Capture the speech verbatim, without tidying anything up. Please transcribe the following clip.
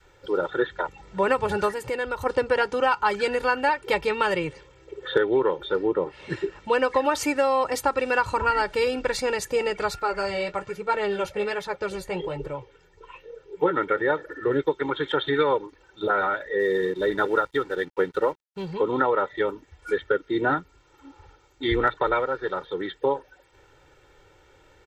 Temperatura fresca. Bueno, pues entonces tienen mejor temperatura allí en Irlanda que aquí en Madrid. Seguro, seguro. Bueno, ¿cómo ha sido esta primera jornada? ¿Qué impresiones tiene tras participar en los primeros actos de este encuentro? Bueno, en realidad lo único que hemos hecho ha sido la, eh, la inauguración del encuentro, uh-huh. con una oración vespertina y unas palabras del arzobispo